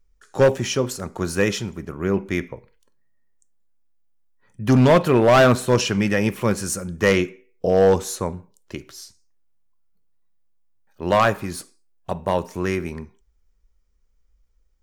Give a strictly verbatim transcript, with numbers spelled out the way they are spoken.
coffee shops and conversations with the real people. Do not rely on social media influencers and their awesome tips. Life is about living